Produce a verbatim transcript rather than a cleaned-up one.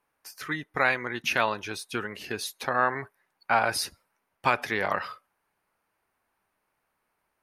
three primary challenges during his term as Patriarch.